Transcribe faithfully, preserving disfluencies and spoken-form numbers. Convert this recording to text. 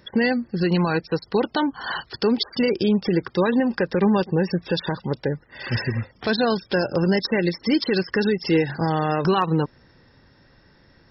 занимаются спортом, в том числе и интеллектуальным, к которому относятся шахматы. Спасибо. Пожалуйста, в начале встречи расскажите о главном.